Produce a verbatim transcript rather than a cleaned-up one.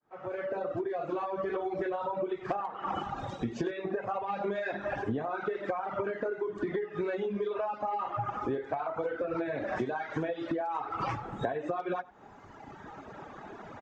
Operator पूरे अजलाव के लोगों के नामों को लिखा। पिछले इंतखाबात में यहाँ के कारपोरेटर को टिकट नहीं मिल रहा था, ये कारपोरेटर ने ब्लैकमेल किया। कैसा ब्लैक